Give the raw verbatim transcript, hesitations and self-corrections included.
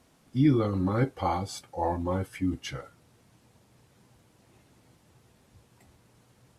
Either my past or my future.